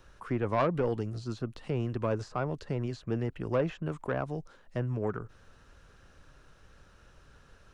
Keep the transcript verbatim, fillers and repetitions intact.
Concrete of our buildings is obtained by the simultaneous manipulation of gravel and mortar.